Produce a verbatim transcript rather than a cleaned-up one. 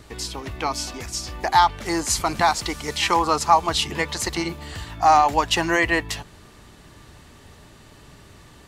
So it does, yes. The app is fantastic. It shows us how much electricity uh, was generated